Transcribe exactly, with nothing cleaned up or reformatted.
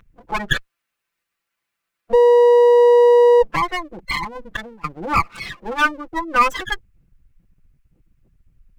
빨간색 다양한 색깔이 나고요. 오랑구는 너 사각